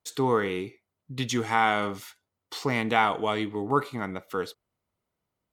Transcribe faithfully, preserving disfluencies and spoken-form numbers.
story did you have planned out while you were working on the first?